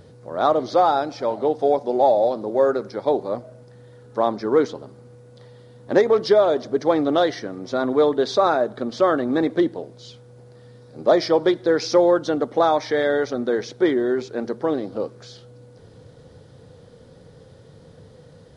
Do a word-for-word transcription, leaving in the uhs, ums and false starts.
For out of Zion shall go forth the law and the word of Jehovah from Jerusalem. And he will judge between the nations, and will decide concerning many peoples. And they shall beat their swords into plowshares, and their spears into pruning hooks.